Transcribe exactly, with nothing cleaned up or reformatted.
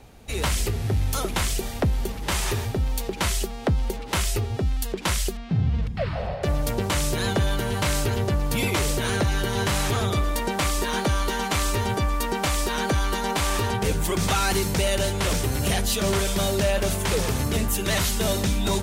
Everybody better know, catch her in my letter flow. International